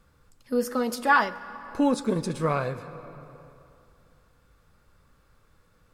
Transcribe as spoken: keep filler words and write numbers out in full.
Who's going to drive? Paul's going to drive.